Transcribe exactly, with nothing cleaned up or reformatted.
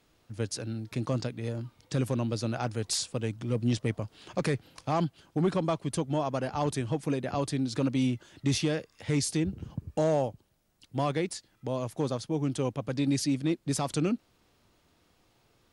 adverts and can contact the telephone numbers on the adverts for the Globe newspaper. Okay, um, when we come back, we talk more about the outing. Hopefully the outing is going to be this year, Hastings or Margate. But of course, I've spoken to Papa Dean this evening, this afternoon.